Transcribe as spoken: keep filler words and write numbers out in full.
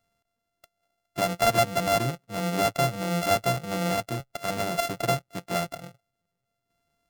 L'encàrrec d'anar-hi, mandioca, mongeta, moniato, canya de sucre i plàtan.